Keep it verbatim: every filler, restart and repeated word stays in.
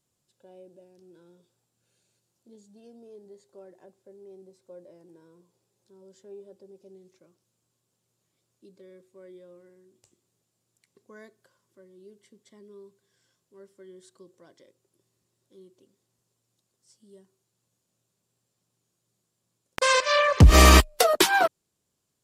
subscribe and uh, just D M me in Discord, add friend me in Discord, and uh, I will show you how to make an intro. Either for your work, for your YouTube channel, or for your school project. Anything. See ya.